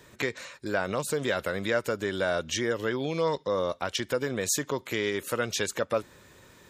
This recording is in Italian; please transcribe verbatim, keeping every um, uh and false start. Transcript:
Che la nostra inviata, l'inviata della G R uno uh, a Città del Messico, che è Francesca Pal-